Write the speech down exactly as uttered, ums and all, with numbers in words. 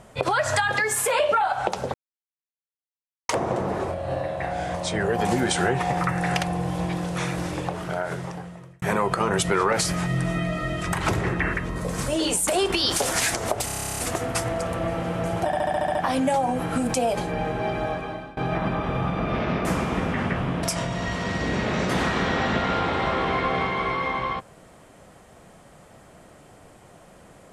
Push Doctor Saybrook! So you heard the news, right? Uh, Hannah O'Connor's been arrested. Please, baby! I know who did.